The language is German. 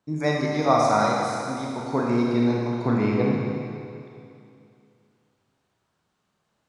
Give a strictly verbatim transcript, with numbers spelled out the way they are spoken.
Und wenn ihr Ihrerseits, liebe Kolleginnen und Kollegen